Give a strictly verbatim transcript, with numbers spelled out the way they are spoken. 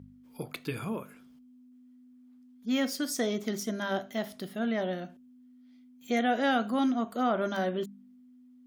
och de hör. Jesus säger till sina efterföljare: Era ögon och öron är väl